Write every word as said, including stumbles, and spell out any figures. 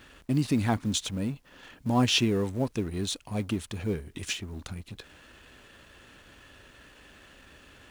Anything happens to me, my share of what there is, I give to her, if she will take it.